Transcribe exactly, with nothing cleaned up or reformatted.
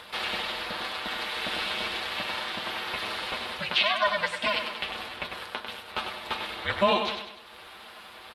We can't let him escape. Revolt.